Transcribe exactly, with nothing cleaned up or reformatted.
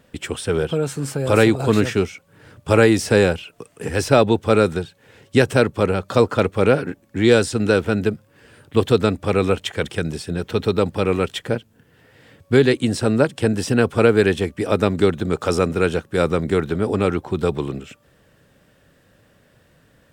çok sever. Parasını sayar. Parayı konuşur. Akşam. Parayı sayar. Hesabı paradır. Yatar para, kalkar para. Rüyasında efendim lotodan paralar çıkar kendisine. Totodan paralar çıkar. Böyle insanlar kendisine para verecek bir adam gördü mü, kazandıracak bir adam gördü mü ona rükuda bulunur.